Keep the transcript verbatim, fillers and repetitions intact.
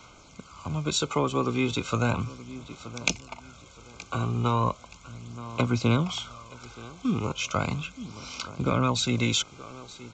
I'm a bit surprised why they've used it for them and not everything else. Hmm, that's strange. We've got an L C D